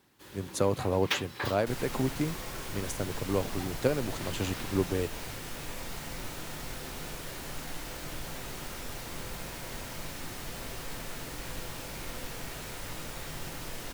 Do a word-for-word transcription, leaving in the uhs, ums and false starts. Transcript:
נמצאות חברות שהן פרייבט אקוויטי, מן הסתם יקבלו אחוזים יותר נמוכים מאשר שקיבלו ב...